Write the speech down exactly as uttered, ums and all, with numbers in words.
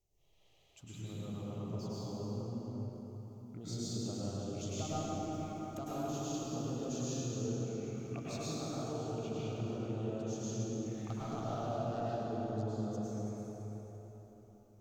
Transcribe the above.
Čo by sme na myslím si tam, že tam tam môžeš tam ďalšie všetko, aby som sa nakázal, že to je ďalšie všetko. A tam